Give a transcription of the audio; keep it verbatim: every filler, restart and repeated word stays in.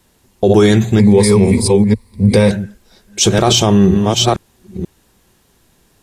Obojętny głos mówił: — D. Przepraszam, masz